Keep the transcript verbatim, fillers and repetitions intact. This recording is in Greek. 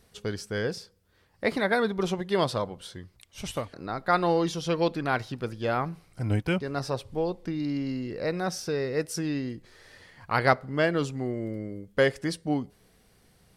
ποδοσφαιριστές έχει να κάνει με την προσωπική μας άποψη. Σωστό. Να κάνω ίσως εγώ την αρχή, παιδιά. Εννοείται. Και να σας πω ότι ένας έτσι αγαπημένος μου παίχτης που